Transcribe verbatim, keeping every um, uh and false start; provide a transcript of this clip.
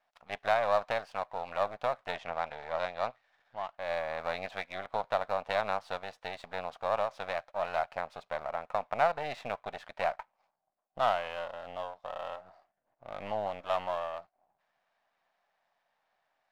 Vi pleier jo av og til å snakke om laguttak, det er ikke nødvendig å gjøre en gang. Eh, det var ingen som fikk julekort eller karantene, så hvis det ikke blir noen skader, så vet alle hvem som spiller den kampen her. Det er ikke noe å diskutere. Nei, når uh, Moen glemmer